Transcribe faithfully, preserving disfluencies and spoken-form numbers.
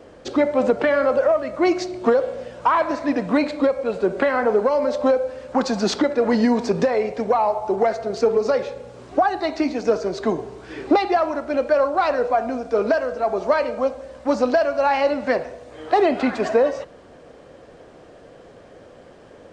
Script is the parent of the early Greek script. Obviously, the Greek script is the parent of the Roman script, which is the script that we use today throughout the Western civilization. Why did they teach us this in school? Maybe I would have been a better writer if I knew that the letter that I was writing with was the letter that I had invented. They didn't teach us this.